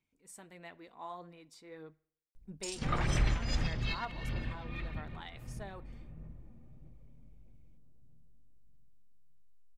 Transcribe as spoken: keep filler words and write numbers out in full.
is something that we all need to bake into our travels with how we live our life. So